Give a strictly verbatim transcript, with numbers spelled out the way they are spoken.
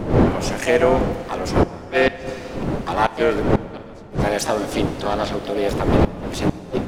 al consejero, a los alcaldes, a la que han estado, en fin, todas las autoridades también presentes.